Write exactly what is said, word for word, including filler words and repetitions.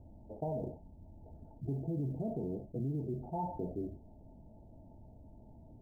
follows. The Pagan temple immediately processes